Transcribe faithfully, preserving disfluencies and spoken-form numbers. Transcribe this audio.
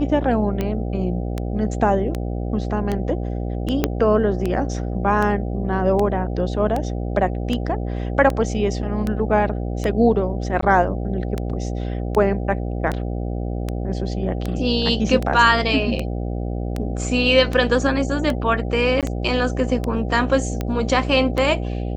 y se reúnen en un estadio justamente y todos los días van una hora, dos horas, practican, pero pues sí es en un lugar seguro, cerrado, en el que pues pueden practicar. Eso sí, aquí Sí, aquí qué sí pasa. padre. Sí, de pronto son esos deportes en los que se juntan pues mucha gente